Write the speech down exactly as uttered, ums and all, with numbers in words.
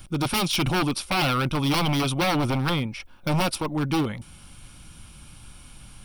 The defense should hold its fire until the enemy is well within range, and that's what we're doing.